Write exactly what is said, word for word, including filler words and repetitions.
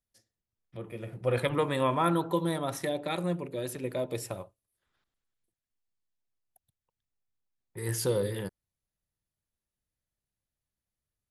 Porque, le- por ejemplo, mi mamá no come demasiada carne porque a veces le cae pesado. Eso es.